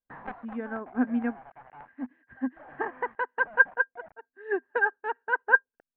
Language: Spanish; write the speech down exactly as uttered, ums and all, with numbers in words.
Así yo no, a mí no.